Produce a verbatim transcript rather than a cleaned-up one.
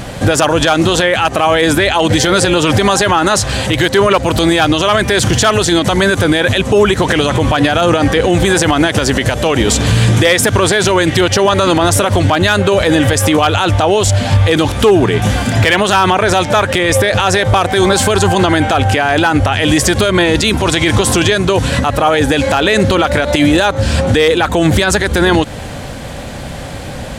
desarrollándose a través de audiciones en las últimas semanas y que hoy tuvimos la oportunidad no solamente de escucharlos, sino también de tener el público que los acompañara durante un fin de semana de clasificatorios. De este proceso, veintiocho bandas nos van a estar acompañando en el Festival Altavoz en octubre. Queremos además resaltar que este hace parte de un esfuerzo fundamental que adelanta el Distrito de Medellín por seguir construyendo a través del talento, la creatividad, de la confianza que tenemos